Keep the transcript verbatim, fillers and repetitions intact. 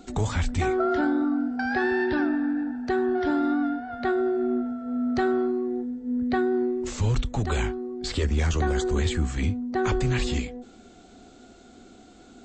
cojarte. Ford Kuga, σχεδιάζοντας το ες γιου βι από την αρχή.